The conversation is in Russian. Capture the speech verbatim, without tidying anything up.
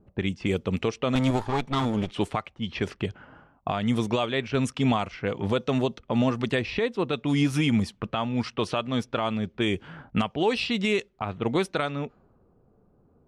авторитетом, то, что она не выходит на улицу фактически, не возглавляет женские марши. В этом вот, может быть, ощущается вот эта уязвимость, потому что, с одной стороны, ты на площади, а с другой стороны,